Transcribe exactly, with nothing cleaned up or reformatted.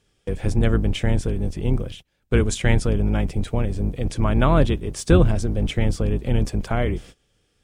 It has never been translated into English, but it was translated in the nineteen twenties, and, and to my knowledge, it, it still hasn't been translated in its entirety.